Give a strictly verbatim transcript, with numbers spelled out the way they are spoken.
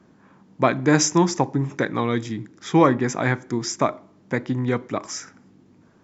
but there's no stopping technology so I guess I have to start packing ear plugs